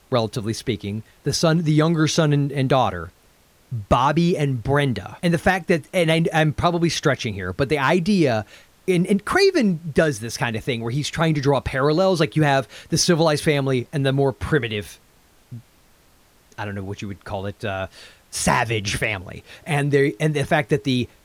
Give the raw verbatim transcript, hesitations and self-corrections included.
relatively speaking, the son, the younger son and, and daughter, Bobby and Brenda. And the fact that, and I, I'm probably stretching here, but the idea, and, and Craven does this kind of thing where he's trying to draw parallels. Like you have the civilized family and the more primitive, I don't know what you would call it, uh, savage family. And they and the fact that the